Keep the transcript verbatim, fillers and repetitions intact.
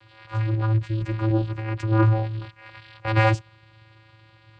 I would like you to go over there to her home and ask